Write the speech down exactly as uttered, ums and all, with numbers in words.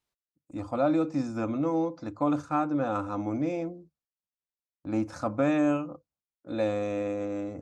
יכולה להיות הזדמנות לכל אחד מההמונים להתחבר ל...